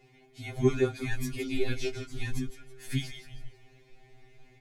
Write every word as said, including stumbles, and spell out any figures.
Hier wurde wird gelehrt, studiert, viel.